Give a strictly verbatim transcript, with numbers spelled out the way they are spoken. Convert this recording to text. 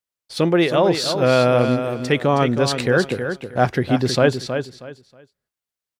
somebody, somebody else, else um, take on, take this, on character this character after he after decides. He decides, decides, decides.